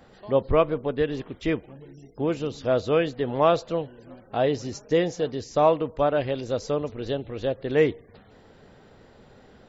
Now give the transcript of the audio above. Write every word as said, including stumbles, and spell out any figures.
no próprio Poder Executivo, cujas razões demonstram a existência de saldo para a realização do presente projeto de lei.